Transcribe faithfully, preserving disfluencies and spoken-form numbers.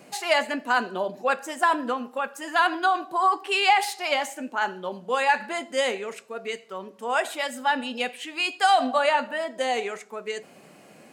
Jestem panną, chłopcy za mną, chłopcy za mną, póki jeszcze jestem panną, bo jak będę już kobietą, to się z wami nie przywitą, bo jak będę już kobietą.